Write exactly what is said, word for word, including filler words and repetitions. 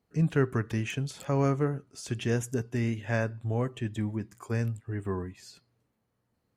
Interpretations, however, suggest that they had more to do with clan rivalries.